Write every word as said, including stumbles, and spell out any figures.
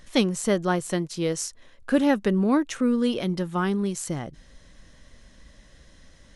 "Nothing," said Licentius, "could have been more truly and divinely said."